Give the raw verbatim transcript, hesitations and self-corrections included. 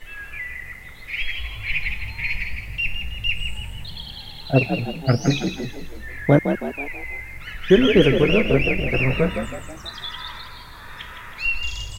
Bueno, yo lo que recuerdo, pero